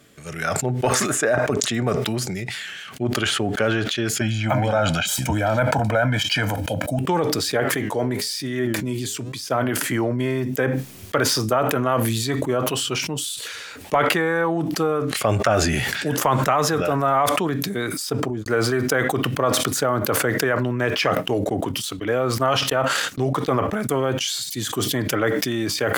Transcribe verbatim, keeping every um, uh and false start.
Вероятно, после сега пък, че имат устни, утре ще се окаже, че са и живораждащи. Стояне проблем е, че в поп-културата всякакви комикси, книги с описания, филми, те пресъздават една визия, която всъщност пак е от фантазии. От фантазията да. На авторите са произлезли, те, които правят специалните ефекти, явно не чак толкова, които са били. Знаеш, тя науката напредва вече с изкуствен интелект и всякакви